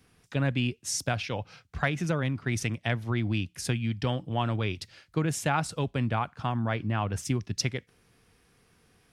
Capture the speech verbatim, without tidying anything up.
going to be special. Prices are increasing every week, so you don't want to wait. Go to S A S open dot com right now to see what the ticket